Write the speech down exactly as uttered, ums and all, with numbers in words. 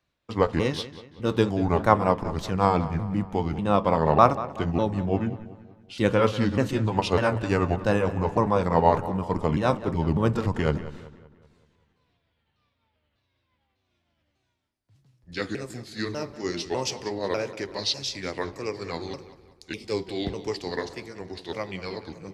la que es. No tengo una cámara profesional, ni un bípode, ni nada para grabar. Tengo mi móvil. Si el canal sigue creciendo más adelante ya me montaré alguna forma de grabar con mejor calidad, pero de momento es lo que hay. Ya que no funciona, pues vamos a probar a ver qué pasa si le arranco el ordenador. He quitado todo, no he puesto gráfica, no he puesto RAM ni nada, porque no